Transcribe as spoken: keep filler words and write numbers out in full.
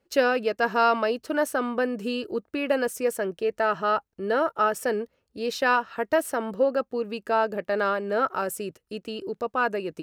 च यतः मैथुनसम्बन्धि उत्पीडनस्य संकेताः न आसन्, एषा हठसम्भोगपूर्विका घटना न आसीत् इति उपपादयति।